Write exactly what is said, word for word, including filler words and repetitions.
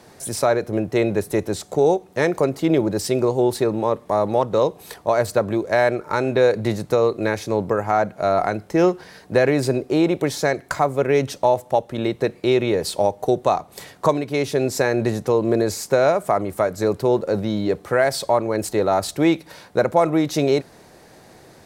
decided to maintain the status quo and continue with the single wholesale mod, uh, model or S W N under Digital Nasional Berhad uh, until there is an eighty percent coverage of populated areas or COPA. Communications and Digital Minister Fahmi Fadzil told the press on Wednesday last week that upon reaching it